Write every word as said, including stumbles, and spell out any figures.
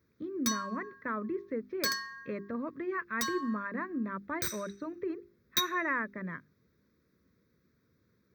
ᱤᱧ ᱱᱟᱣᱟᱱ ᱠᱟᱹᱣᱰᱤ ᱥᱮᱪᱮᱫ ᱮᱛᱚᱦᱚᱵ ᱨᱮᱭᱟᱜ ᱟᱹᱰᱤ ᱢᱟᱨᱟᱝ ᱱᱟᱯᱟᱭ ᱚᱨᱥᱚᱝ ᱛᱮᱧ ᱦᱟᱦᱟᱲᱟ ᱟᱠᱟᱱᱟ ᱾